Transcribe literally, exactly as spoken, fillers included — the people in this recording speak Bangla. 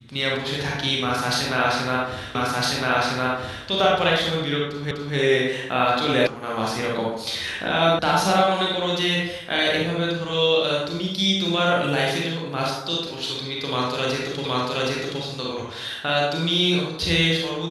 নিয়ে বসে থাকি, মাছ আসে না আসে না মাছ আসে না আসে না তো তারপর এক সময় বিরক্ত হয়ে চলে আসবো না মাছ এরকম। তাছাড়া মনে করো যে এভাবে ধরো তুমি কি তোমার লাইফে যখন মাছ তো ধরছো, তুমি তো মাছ ধরা যেহেতু মাছ ধরা যেহেতু পছন্দ করো, তুমি হচ্ছে সর্ব